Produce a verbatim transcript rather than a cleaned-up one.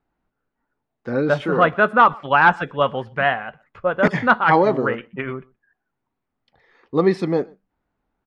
That is that's true. Like, that's not Vlasic levels bad, but that's not However, great, dude. Let me submit